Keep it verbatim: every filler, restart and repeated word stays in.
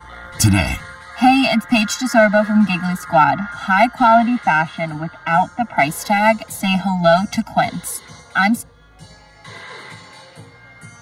today. Hey, it's Paige DeSorbo from Giggly Squad. High quality fashion without the price tag. Say hello to Quince. I'm